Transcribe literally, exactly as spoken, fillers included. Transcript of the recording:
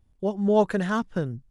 What more can happen?